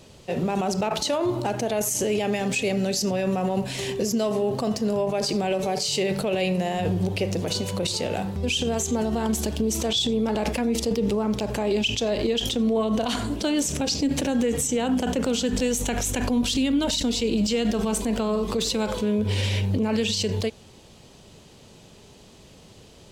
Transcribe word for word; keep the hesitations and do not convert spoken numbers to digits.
Mama z babcią, a teraz ja miałam przyjemność z moją mamą znowu kontynuować i malować kolejne bukiety właśnie w kościele. Już raz malowałam z takimi starszymi malarkami, wtedy byłam taka jeszcze, jeszcze młoda. To jest właśnie tradycja, dlatego że to jest tak, z taką przyjemnością się idzie do własnego kościoła, którym należy się tutaj.